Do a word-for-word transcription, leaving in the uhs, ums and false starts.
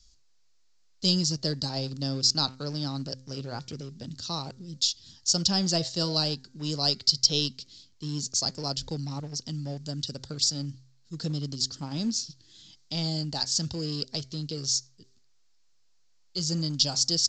things that they're diagnosed, not early on, but later after they've been caught, which sometimes I feel like we like to take these psychological models and mold them to the person who committed these crimes. And that simply, I think, is is an injustice